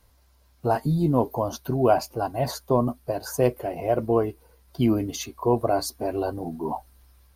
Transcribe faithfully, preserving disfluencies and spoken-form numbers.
La ino konstruas la neston per sekaj herboj, kiujn ŝi kovras per lanugo.